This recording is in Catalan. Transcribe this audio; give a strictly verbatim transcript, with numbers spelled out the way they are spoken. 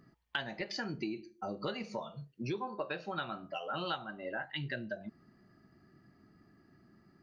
En aquest sentit, el codi font juga un paper fonamental en la manera en què entenem